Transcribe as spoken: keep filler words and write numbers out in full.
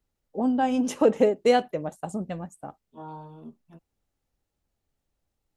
オンライン上で出会ってました、遊んでました。あー